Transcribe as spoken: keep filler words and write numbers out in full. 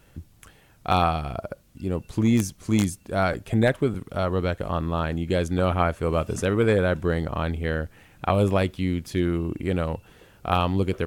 uh, you know, please, please uh, connect with uh, Rebecca online. You guys know how I feel about this. Everybody that I bring on here, I always like you to, you know, um, look at their